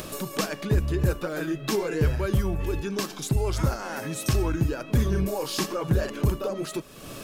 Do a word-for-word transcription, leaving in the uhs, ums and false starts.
Тупая клетки — это аллегория. В бою в одиночку сложно, не спорю я, ты не можешь управлять, потому что